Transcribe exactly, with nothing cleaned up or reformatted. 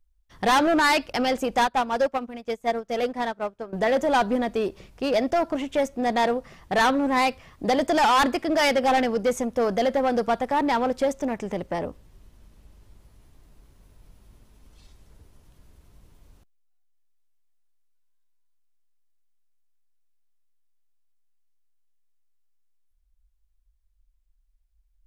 Ramulu Naik MLC తాత మధు పంపిణీ చేశారు. తెలంగాణ ప్రభుత్వం దళితుల అభ్యున్నతికి ఎంతో కృషి చేస్తుందన్నారు రాములు నాయక్. దళితుల ఆర్థికంగా ఎదగాలనే ఉద్దేశంతో దళిత బంధు పథకాన్ని అమలు చేస్తున్నట్లు తెలిపారు.